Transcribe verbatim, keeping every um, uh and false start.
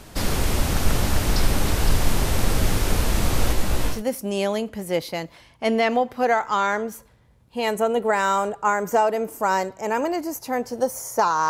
To this kneeling position, and then we'll put our arms, hands on the ground, arms out in front, and I'm going to just turn to the side.